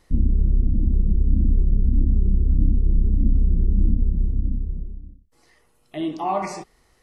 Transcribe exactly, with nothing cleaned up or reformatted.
En in August